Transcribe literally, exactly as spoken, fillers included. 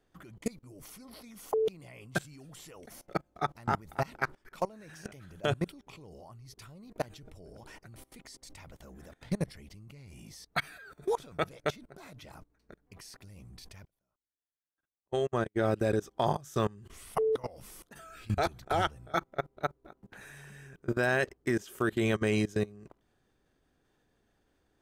You can keep your filthy f***ing hands to yourself. And with that, Colin extended a middle claw on his tiny badger paw and fixed Tabitha with a penetrating gaze. What a wretched badger! Exclaimed Tabitha. Oh my god, that is awesome. Fuck off, heated Colin. That is freaking amazing.